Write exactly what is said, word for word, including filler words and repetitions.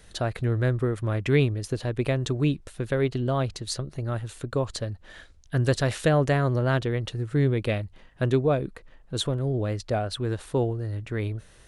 that I can remember of my dream is that I began to weep for very delight of something I have forgotten, and that I fell down the ladder into the room again, and awoke, as one always does with a fall in a dream.